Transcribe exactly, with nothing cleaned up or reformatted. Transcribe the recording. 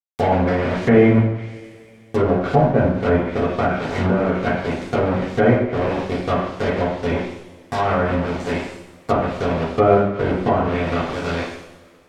on the scheme. We will compensate for the fact that we know exactly so many states, so obviously some state on the higher end of the summer still on the first, so we finally end up with a